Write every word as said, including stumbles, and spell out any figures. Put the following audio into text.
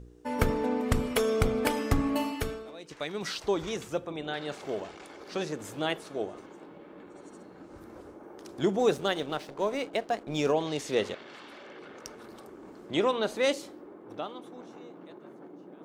Давайте поймем, что есть запоминание слова. Что значит знать слово? Любое знание в нашей голове – это нейронные связи. Нейронная связь в данном случае